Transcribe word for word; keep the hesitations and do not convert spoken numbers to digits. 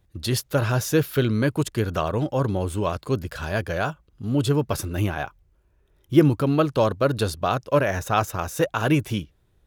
جس طرح سے فلم میں کچھ کرداروں اور موضوعات کو دکھایا گیا مجھے وہ پسند نہیں آیا۔ یہ مکمل طور پر جذبات اور احساسات سے عاری تھی۔